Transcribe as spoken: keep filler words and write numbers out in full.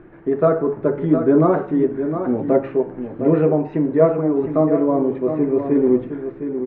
І так, от такі так, династії. династії. Ну, так що дуже вам всім дякую, Олександр Іванович, Василь Васильович.